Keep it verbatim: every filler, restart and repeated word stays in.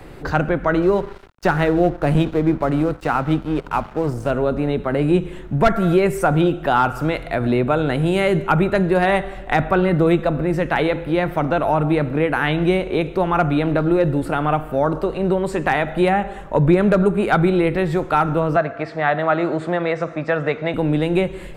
घर पे पड़ी हो चाहे वो कहीं पे भी पड़ी हो, चाबी की आपको ज़रूरत ही नहीं पड़ेगी। बट ये सभी कार्स में अवेलेबल नहीं है। अभी तक जो है एप्पल ने दो ही कंपनी से टाई अप किया है, फर्दर और भी अपग्रेड आएंगे। एक तो हमारा बी एम डब्ल्यू है, दूसरा हमारा फोर्ड, तो इन दोनों से टाई अप किया है। और बी एम डब्ल्यू की अभी लेटेस्ट जो कार दो हज़ार इक्कीस में आने वाली है उसमें हमें ये सब फीचर्स देखने को मिलेंगे